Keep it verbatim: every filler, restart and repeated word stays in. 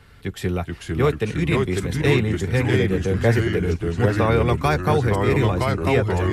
yrityksillä, joiden ydinbisnes ei liity henkilötietojen käsittelyyn, joilla on kauheasti erilaisia tietoja.